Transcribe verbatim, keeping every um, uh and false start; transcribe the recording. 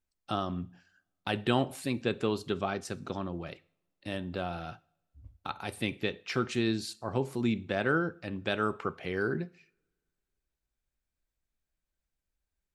um, I don't think that those divides have gone away. And uh, I think that churches are hopefully better and better prepared